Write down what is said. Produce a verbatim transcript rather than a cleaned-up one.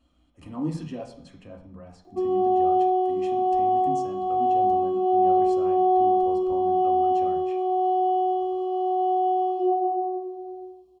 I can only suggest, Mister Chaffanbrass continued the judge, that you should obtain the consent of the gentleman on the other side to a postponement of my charge.